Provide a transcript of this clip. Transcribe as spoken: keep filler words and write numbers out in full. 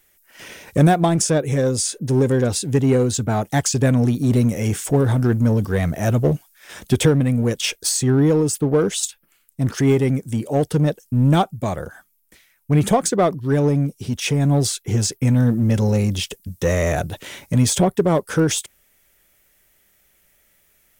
And that mindset has delivered us videos about accidentally eating a four hundred milligram edible, determining which cereal is the worst, and creating the ultimate nut butter. When he talks about grilling, he channels his inner middle-aged dad, and he's talked about cursed